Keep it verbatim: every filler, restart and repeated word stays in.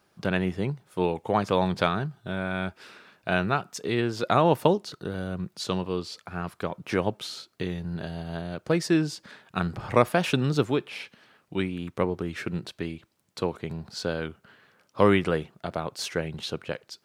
done anything for quite a long time, uh, and that is our fault. Um, some of us have got jobs in uh, places and professions of which we probably shouldn't be talking so hurriedly about strange subjects.